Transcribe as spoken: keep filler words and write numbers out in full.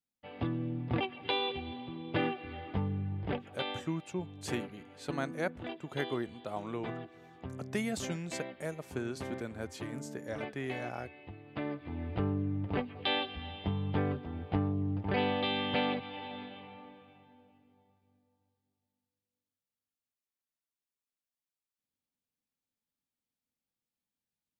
af Pluto T V, som er en app, du kan gå ind og downloade. Og det, jeg synes er allerfedest ved den her tjeneste, er, det er...